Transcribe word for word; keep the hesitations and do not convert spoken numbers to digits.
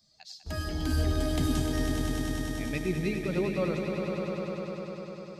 veinticinco segundos.